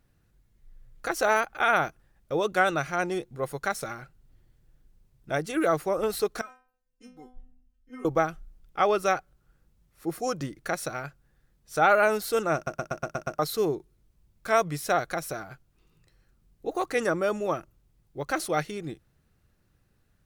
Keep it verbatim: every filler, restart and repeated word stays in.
Kasa a ɛwɔ Ghana ha ne Borɔfo kasa. Nigeriafoɔ nso ka Igbo, Yoruba, Hausa, Fulfulde kasa. Saa ara nso na aso ka Bisa kasa. Wokɔ Kenya man mu a wɔka Swahili.